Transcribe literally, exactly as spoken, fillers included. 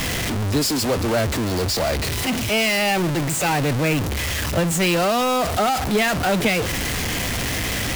This is what the raccoon looks like. I'm excited. Wait. Let's see. Oh, oh, yep, okay.